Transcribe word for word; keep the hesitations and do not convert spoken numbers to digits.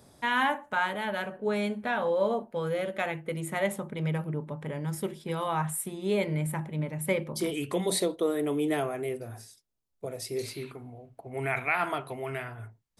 para dar cuenta o poder caracterizar a esos primeros grupos, pero no surgió así en esas primeras Che, épocas. ¿y cómo se autodenominaban ellas? Por así decir, como, como una rama, como una...